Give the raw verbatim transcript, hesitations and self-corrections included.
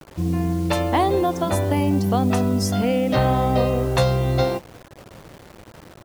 En dat was het eind van ons heelal.